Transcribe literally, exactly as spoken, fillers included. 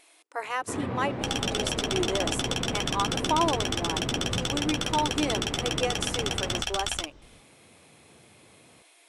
Perhaps he might be used to do this, and on the following one, he would recall him and again sue for his blessing.